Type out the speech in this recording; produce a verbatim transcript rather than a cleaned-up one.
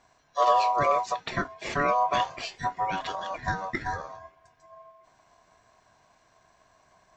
He was a top three rank operating in Hong Kong.